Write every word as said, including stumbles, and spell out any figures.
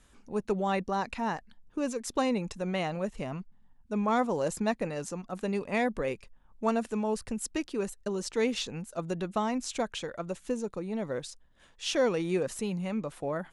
with the wide black hat, who is explaining to the man with him the marvelous mechanism of the new air brake, one of the most conspicuous illustrations of the divine structure of the physical universe. Surely you have seen him before.